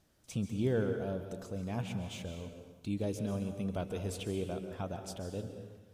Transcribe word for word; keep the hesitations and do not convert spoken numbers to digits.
fifteenth year of the Clay National Show. Do you guys know anything about the history about how that started?